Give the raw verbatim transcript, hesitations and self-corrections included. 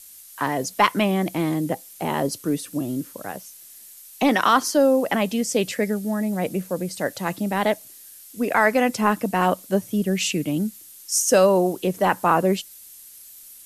as Batman and as Bruce Wayne for us. And also, and I do say trigger warning right before we start talking about it, we are going to talk about the theater shooting. So if that bothers